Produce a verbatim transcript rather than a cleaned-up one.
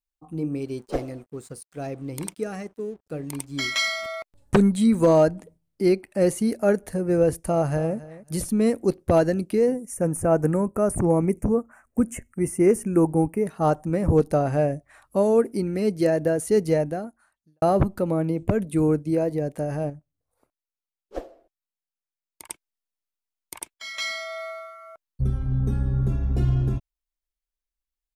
आपने मेरे चैनल को सब्सक्राइब नहीं किया है तो कर लीजिए। पूंजीवाद एक ऐसी अर्थव्यवस्था है जिसमें उत्पादन के संसाधनों का स्वामित्व कुछ विशेष लोगों के हाथ में होता है और इनमें ज़्यादा से ज़्यादा लाभ कमाने पर जोर दिया जाता है।